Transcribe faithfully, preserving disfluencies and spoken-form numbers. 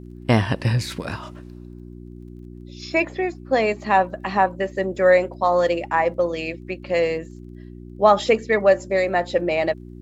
And as well. Shakespeare's plays have, have this enduring quality, I believe, because while Shakespeare was very much a man of